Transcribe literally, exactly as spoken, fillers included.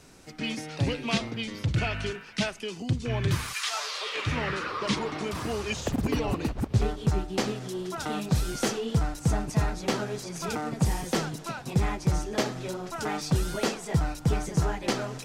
Peace with my peace, packing, asking who want it. That Brooklyn bull is we on it. Biggie, biggie, biggie, can't you see? Sometimes your words just hypnotize me, and I just love your flashy ways. I guess that's why they broke.